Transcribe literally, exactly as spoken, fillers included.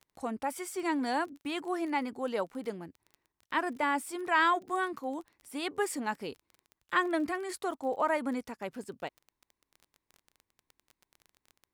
घन्टासे सिगांनो बे गहेनानि गलायाव फैदोंमोन आरो दासिम रावबो आंखौ जेबो सोङाखै। आं नोंथांनि स्ट'रखौ अरायबोनि थाखाय फोजोबबाय।